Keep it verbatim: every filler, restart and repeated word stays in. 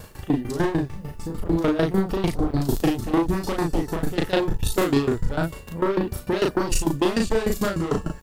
Que doente, você falou lá que não tem como, trinta e um com quarenta e quatro é cara de pistoleiro, tá? Foi coincidência ou ele mandou?